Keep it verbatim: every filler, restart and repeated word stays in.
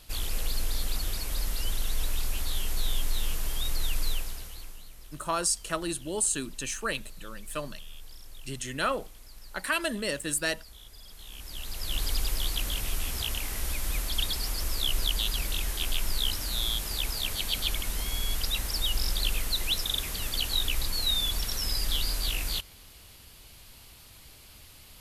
caused Kelly's wool suit to shrink during filming. Did you know? A common myth is that